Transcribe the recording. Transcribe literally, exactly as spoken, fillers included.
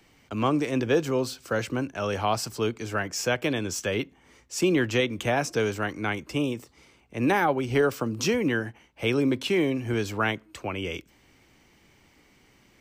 Among the individuals, freshman Ellie Hassefluke is ranked second in the state, senior Jaden Casto is ranked nineteenth, and now we hear from junior Haley McCune, who is ranked twenty-eighth.